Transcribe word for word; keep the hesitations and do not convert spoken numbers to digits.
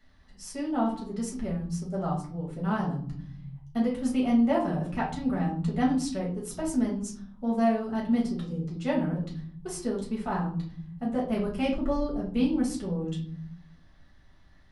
soon after the disappearance of the last wharf in Ireland, and it was the endeavour of Captain Graham to demonstrate that specimens, although admittedly degenerate, were still to be found, and that they were capable of being restored.